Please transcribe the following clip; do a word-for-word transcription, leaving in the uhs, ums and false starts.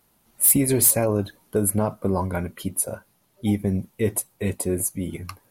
Caesar salad does not belong on a pizza, even it it is vegan.